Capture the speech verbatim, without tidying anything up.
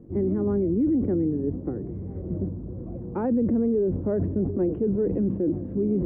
And how long have you been coming to this park? I've been coming to this park since my kids were infants. We used